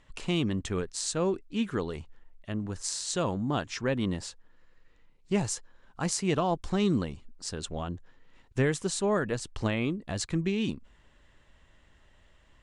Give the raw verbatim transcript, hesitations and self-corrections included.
came into it so eagerly and with so much readiness. "Yes, I see it all plainly," says one. "There's the sword as plain as can be."